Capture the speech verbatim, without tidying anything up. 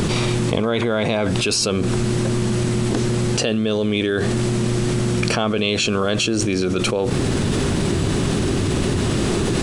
And right here I have just some ten millimeter combination wrenches. These are the twelve